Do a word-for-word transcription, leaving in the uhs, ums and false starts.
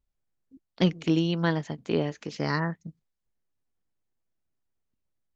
El clima, las actividades que se hacen.